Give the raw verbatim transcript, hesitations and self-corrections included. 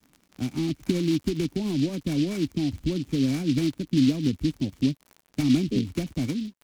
entre les Québécois envoient à Ottawa et ce qu'on reçoit du fédéral, vingt-sept milliards de plus qu'on reçoit. Quand même, c'est efficace pareil.